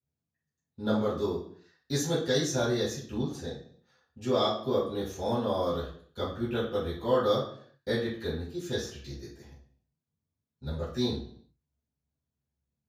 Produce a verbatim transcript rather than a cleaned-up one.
Number दो, इसमें कई सारे ऐसी टूल्स हैं जो आपको अपने फ़ोन और कंप्यूटर पर रिकॉर्ड और एडिट करने की फैसिलिटी देते हैं। नंबर तीन,